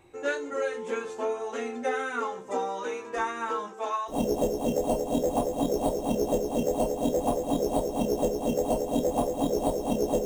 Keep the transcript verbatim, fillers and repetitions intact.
And bridges falling down, falling down, falling down.